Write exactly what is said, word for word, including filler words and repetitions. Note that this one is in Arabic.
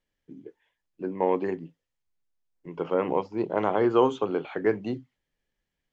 للمواضيع دي. انت فاهم قصدي؟ انا عايز اوصل للحاجات دي